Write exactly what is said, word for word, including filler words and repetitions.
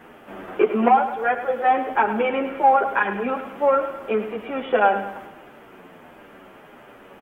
It must represent a meaningful and useful institution